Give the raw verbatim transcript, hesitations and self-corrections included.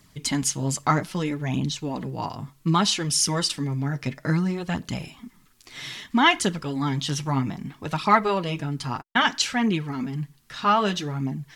utensils artfully arranged wall to wall, mushrooms sourced from a market earlier that day. My typical lunch is ramen with a hard-boiled egg on top. Not trendy ramen, college ramen,